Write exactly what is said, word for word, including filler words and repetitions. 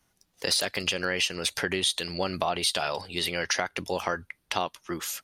The second generation was produced in one body style, using a retractable hardtop roof.